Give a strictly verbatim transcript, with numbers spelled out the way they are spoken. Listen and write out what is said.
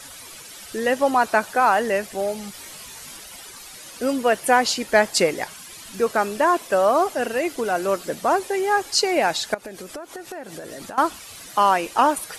le vom ataca, le vom învăța și pe acelea. Deocamdată, regula lor de bază e aceeași ca pentru toate verbele, da? I ask